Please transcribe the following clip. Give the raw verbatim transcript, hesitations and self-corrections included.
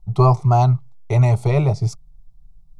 doce man N F L, así es